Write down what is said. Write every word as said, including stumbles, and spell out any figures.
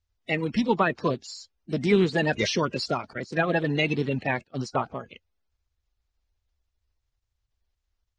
And when people buy puts, the dealers then have to yeah. short the stock, right? So that would have a negative impact on the stock market.